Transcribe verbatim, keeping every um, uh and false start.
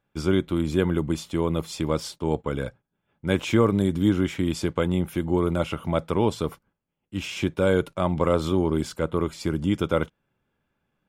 изрытую землю бастионов Севастополя, на черные движущиеся по ним фигуры наших матросов и считают амбразуры, из которых сердито торчат